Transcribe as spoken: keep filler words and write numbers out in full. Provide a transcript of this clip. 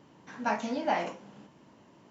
but can you like